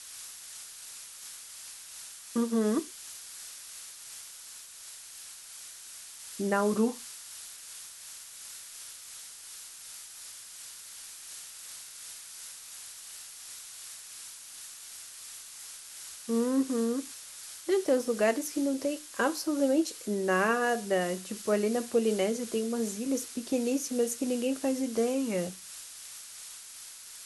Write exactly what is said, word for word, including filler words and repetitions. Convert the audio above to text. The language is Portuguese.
Uhum. Nauru. Uhum. Não, tem os lugares que não tem absolutamente nada. Tipo, ali na Polinésia tem umas ilhas pequeníssimas que ninguém faz ideia.